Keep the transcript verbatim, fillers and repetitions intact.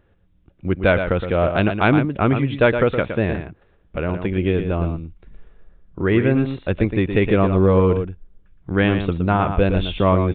with, with Dak, Dak Prescott. Prescott. I, I'm, I'm, I'm a huge Dak Prescott, Prescott fan, fan, but I don't, I don't think they get it done. Ravens, I think, I think they, they take it on the road. Rams have not been as strong